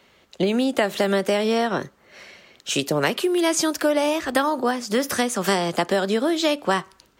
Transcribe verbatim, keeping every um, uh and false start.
Limite un flamme intérieure. Je suis ton accumulation de colère, d'angoisse, de stress, enfin, t'as peur du rejet, quoi.